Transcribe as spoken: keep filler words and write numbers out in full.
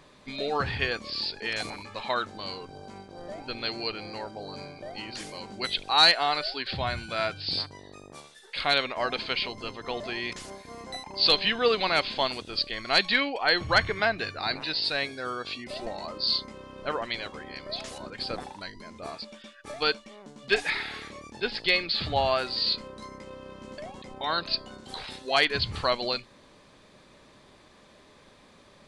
more hits in the hard mode than they would in normal and easy mode, which I honestly find that's kind of an artificial difficulty. So if you really want to have fun with this game, and I do, I recommend it. I'm just saying there are a few flaws. Every, I mean, every game is flawed, except Mega Man DOS. But th this game's flaws aren't quite as prevalent